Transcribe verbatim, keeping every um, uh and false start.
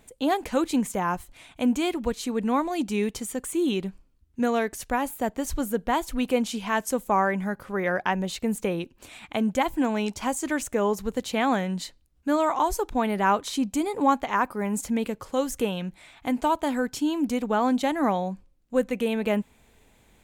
and coaching staff and did what she would normally do to succeed. Miller expressed that this was the best weekend she had so far in her career at Michigan State and definitely tested her skills with a challenge. Miller also pointed out she didn't want the Akrons to make a close game and thought that her team did well in general. With the game against